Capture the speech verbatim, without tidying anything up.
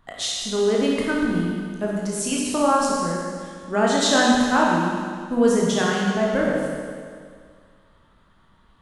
The living company of the deceased philosopher Rajashan Kavi, who was a giant by birth.